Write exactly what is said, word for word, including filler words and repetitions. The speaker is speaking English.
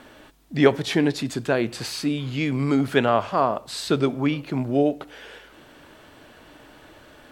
the opportunity today to see you move in our hearts so that we can walk